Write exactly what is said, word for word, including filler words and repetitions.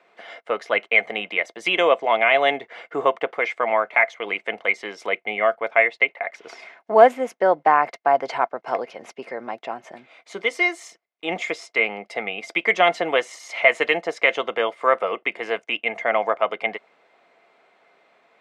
Folks like Anthony D'Esposito of Long Island, who hope to push for more tax relief in places like New York with higher state taxes. Was this bill backed by the top Republican, Speaker Mike Johnson? So this is interesting to me. Speaker Johnson was hesitant to schedule the bill for a vote because of the internal Republican